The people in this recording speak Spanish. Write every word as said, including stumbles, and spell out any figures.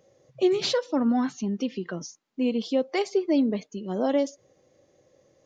En ella formó a científicos, dirigió tesis de investigadores